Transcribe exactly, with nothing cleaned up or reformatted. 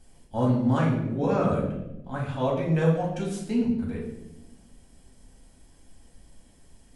On my word, I hardly know what to think of it.